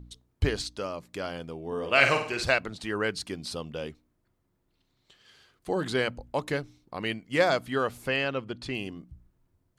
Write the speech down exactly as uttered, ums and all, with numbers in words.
pissed off guy in the world. I hope this happens to your Redskins someday. For example, okay, I mean, yeah, if you're a fan of the team